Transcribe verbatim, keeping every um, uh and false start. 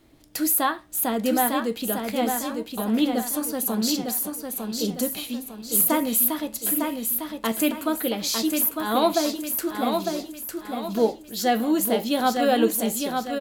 Tout ça, ça a démarré ça, depuis leur création depuis en dix-neuf cent soixante-six. Et depuis, ça ne s'arrête plus, ça ne s'arrête à tel point que la chips a envahi toute la vie. Bon, j'avoue, ça vire un peu à l'obsession.